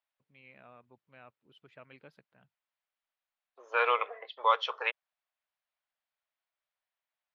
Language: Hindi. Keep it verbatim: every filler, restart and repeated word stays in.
अपनी अ, बुक में आप उसको शामिल कर सकते हैं। ज़रूर भाई, बहुत शुक्रिया।